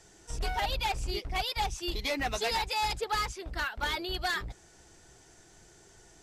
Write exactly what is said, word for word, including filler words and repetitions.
Kai da shi, kai da shi. Ki daina magana. Shi ya je ya ci bashin ka ba ni ba.